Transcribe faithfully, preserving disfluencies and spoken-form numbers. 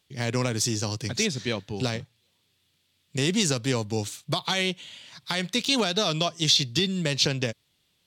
and I don't like to see these sort of things. I think it's a bit of both. Like, maybe it's a bit of both. But I, I'm thinking whether or not if she didn't mention that,